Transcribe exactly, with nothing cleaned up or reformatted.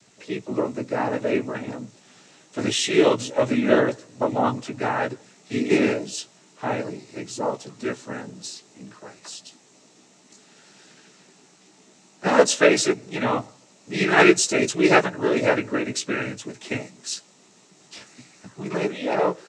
people of the God of Abraham. For the shields of the earth belong to God. He is highly exalted, dear friends, in Christ. Now let's face it, you know, the United States, we haven't really had a great experience with kings. We maybe, you know,